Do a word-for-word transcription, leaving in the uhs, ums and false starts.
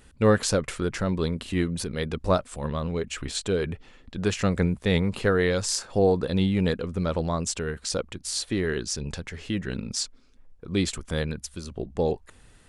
nor except for the trembling cubes that made the platform on which we stood, did the shrunken thing carry us hold any unit of the metal monster except its spheres and tetrahedrons, at least within its visible bulk.